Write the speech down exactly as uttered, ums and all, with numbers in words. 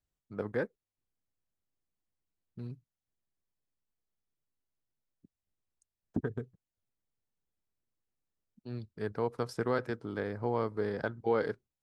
ده بجد؟ مم. مم. اللي هو في نفس الوقت اللي هو بقلبه واقف.